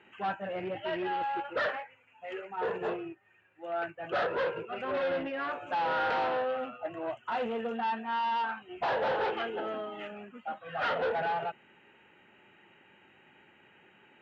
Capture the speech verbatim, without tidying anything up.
water area to Heroes City. Hello, Mami. Buwan, tanong sa ano, ay, hello, Nana. Hello, hello. Tapos lang, kararak.